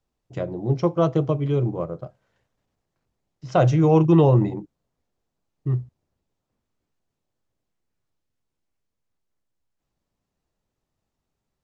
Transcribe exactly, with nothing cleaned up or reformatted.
kendim. Bunu çok rahat yapabiliyorum bu arada. Sadece yorgun olmayayım. Hı.